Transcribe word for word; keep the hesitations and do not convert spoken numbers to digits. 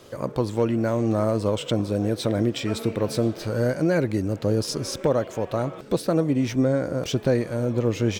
Pozwoli nam na zaoszczędzenie co najmniej trzydzieści procent energii. No to jest spora kwota. Postanowiliśmy przy tej drożyźnie